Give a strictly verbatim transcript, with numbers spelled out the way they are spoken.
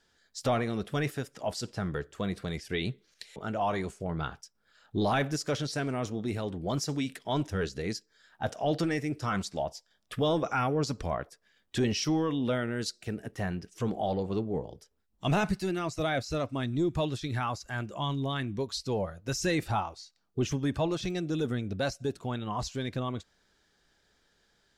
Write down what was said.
starting on the twenty-fifth of September, twenty twenty-three, and audio format. Live discussion seminars will be held once a week on Thursdays at alternating time slots, twelve hours apart, to ensure learners can attend from all over the world. I'm happy to announce that I have set up my new publishing house and online bookstore, The Safe House, which will be publishing and delivering the best Bitcoin and Austrian economics